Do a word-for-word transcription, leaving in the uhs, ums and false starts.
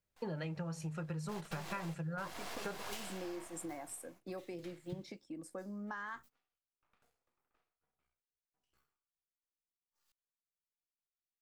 Né? Então, assim, foi presunto, foi a carne, foi lá. Ficou dois meses nessa. E eu perdi vinte quilos. Foi má.